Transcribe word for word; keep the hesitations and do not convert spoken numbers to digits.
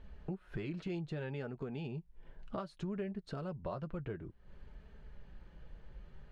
Fail చేయించానని అనుకొని ఆ student చాలా బాధపడ్డాడు.